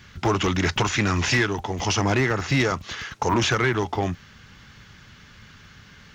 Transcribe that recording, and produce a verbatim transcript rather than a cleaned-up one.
Puerto, el director financiero, con José María García, con Luis Herrero, con